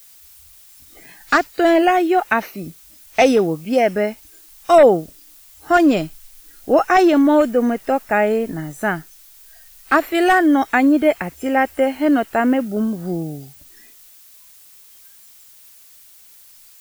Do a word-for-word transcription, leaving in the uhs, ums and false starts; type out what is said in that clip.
Atɔe la yɔ afi eye wòbiae be, o, xɔnye, wo ayemɔwo dometɔ kae nàzã? Afi la nɔ anyi ɖe ati la te henɔ tame bum ʋuu.